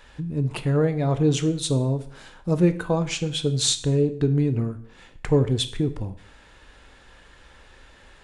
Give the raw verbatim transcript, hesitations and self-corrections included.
in carrying out his resolve of a cautious and staid demeanor toward his pupil.